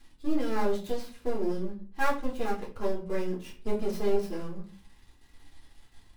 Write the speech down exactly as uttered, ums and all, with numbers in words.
You know, I was just fooling. How could you up at Cold Branch? You can say so.